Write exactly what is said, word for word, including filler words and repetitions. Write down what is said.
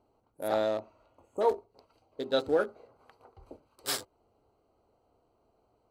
Uh, so it does work.